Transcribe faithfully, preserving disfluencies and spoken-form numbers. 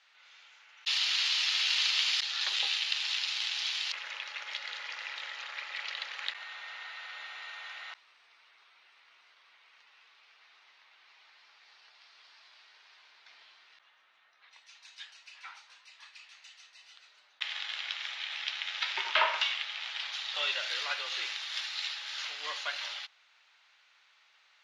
倒一点这个辣椒碎，出锅翻炒。